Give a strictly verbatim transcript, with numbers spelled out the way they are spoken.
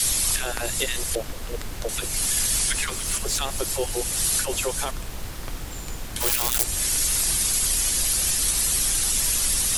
uh, in like, actual philosophical, cultural conversation going on.